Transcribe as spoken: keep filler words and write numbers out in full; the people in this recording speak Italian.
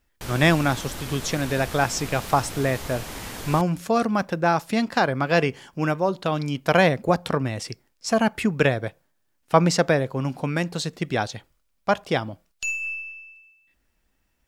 Non è una sostituzione della classica fast letter, ma un format da affiancare magari una volta ogni tre quattro mesi. Sarà più breve. Fammi sapere con un commento se ti piace. Partiamo!